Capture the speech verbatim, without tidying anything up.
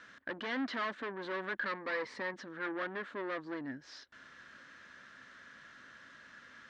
Again Telford was overcome by a sense of her wonderful loveliness.